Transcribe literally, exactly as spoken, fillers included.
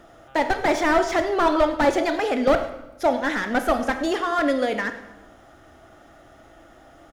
แต่ตั้งแต่เช้าฉันมองลงไปฉันยังไม่เห็นรถส่งอาหารมาส่งสักยี่ห้อหนึ่งเลยนะ